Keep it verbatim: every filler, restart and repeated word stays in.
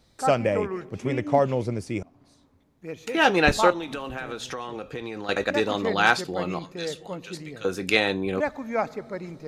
Sunday between the Cardinals and the Seahawks. Yeah, I mean, I certainly don't have a strong opinion like I did on the last one on this one, just because, again, you know,